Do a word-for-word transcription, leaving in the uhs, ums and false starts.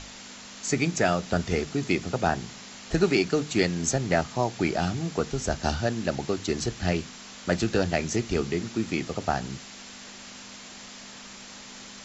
Xin kính chào toàn thể quý vị và các bạn. Thưa quý vị, câu chuyện Gian Nhà Kho Quỷ Ám của tác giả Khả Hân là một câu chuyện rất hay mà chúng tôi hân hạnh giới thiệu đến quý vị và các bạn.